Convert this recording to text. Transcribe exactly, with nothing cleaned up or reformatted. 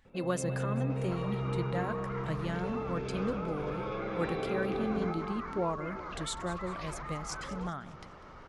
It was a common thing to duck a young or timid boy, or to carry him into deep water to struggle as best he might.